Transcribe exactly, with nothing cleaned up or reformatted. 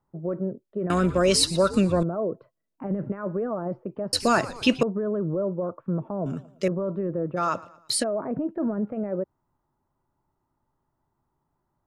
wouldn't, you know, embrace working remote and have now realized that guess what? People really will work from home. They will do their job. So I think the one thing I would